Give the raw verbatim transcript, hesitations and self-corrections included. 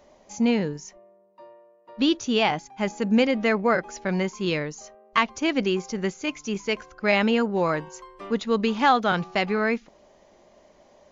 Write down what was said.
Snooze. B T S has submitted their works from this year's activities to the sixty-sixth Grammy Awards, which will be held on February fourth.